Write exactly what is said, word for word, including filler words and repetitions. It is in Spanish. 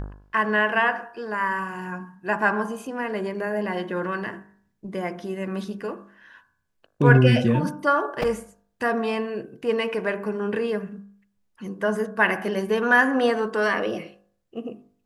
a narrar la, la famosísima leyenda de la Llorona de aquí de México, porque Uy, ya. justo es, también tiene que ver con un río. Entonces, para que les dé más miedo todavía.